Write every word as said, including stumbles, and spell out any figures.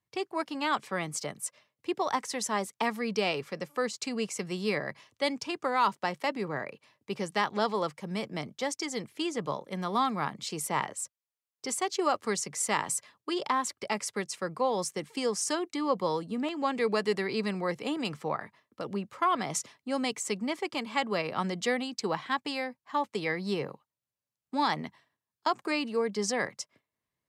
Take working out, for instance. People exercise every day for the first two weeks of the year, then taper off by February, because that level of commitment just isn't feasible in the long run, she says. To set you up for success, we asked experts for goals that feel so doable you may wonder whether they're even worth aiming for, but we promise you'll make significant headway on the journey to a happier, healthier you. one. Upgrade your dessert.